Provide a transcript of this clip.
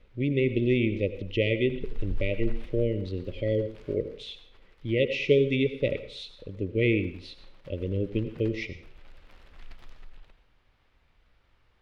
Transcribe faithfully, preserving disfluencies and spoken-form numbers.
We may believe that the jagged and battered forms of the hard quartz yet show the effects of the waves of an open ocean.